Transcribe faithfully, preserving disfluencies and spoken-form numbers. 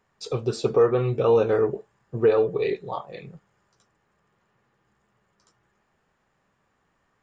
of the Suburban Belair railway line.